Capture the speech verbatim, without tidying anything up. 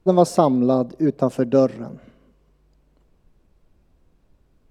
Den var samlad utanför dörren.